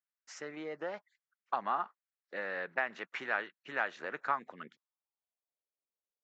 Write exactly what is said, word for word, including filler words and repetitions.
seviyede ama, eee, bence plaj plajları Cancun'un